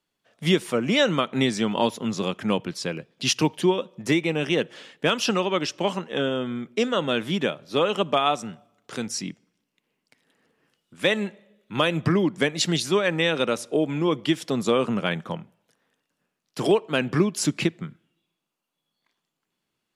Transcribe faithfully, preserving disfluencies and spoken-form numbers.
Wir verlieren Magnesium aus unserer Knorpelzelle. Die Struktur degeneriert. Wir haben schon darüber gesprochen, ähm, immer mal wieder. Säure-Basen-Prinzip. Wenn mein Blut, wenn ich mich so ernähre, dass oben nur Gift und Säuren reinkommen, droht mein Blut zu kippen.